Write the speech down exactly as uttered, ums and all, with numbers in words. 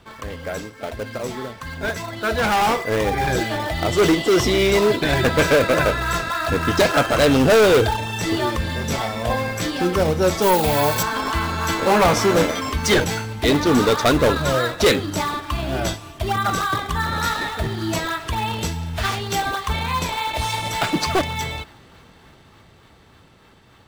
哎，敢打个招呼啦！哎，大家好！哎，我是林志新。比较大家问好。大家好，现在我在做我汪老师的剑，原住民的传统剑。